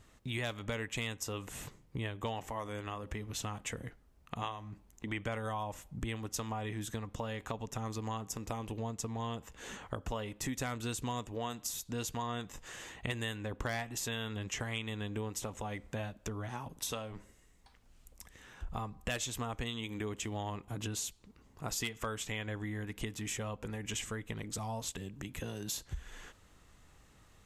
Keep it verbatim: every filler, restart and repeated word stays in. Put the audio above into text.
you have a better chance of, you know, going farther than other people. It's not true. Um, you'd be better off being with somebody who's going to play a couple times a month, sometimes once a month, or play two times this month, once this month, and then they're practicing and training and doing stuff like that throughout. So um, that's just my opinion. You can do what you want. I just I see it firsthand every year. The kids who show up and they're just freaking exhausted because